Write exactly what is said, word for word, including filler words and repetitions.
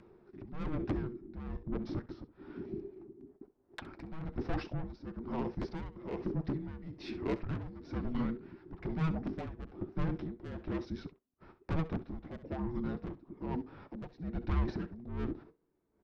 nine ten one six. Combined with the first one, the second half, we still had fourteen men each after ending at seven nine, but combined with five, then came Paul Cassidy's punt up to the top corner of the net, um, a much needed thirty second goal.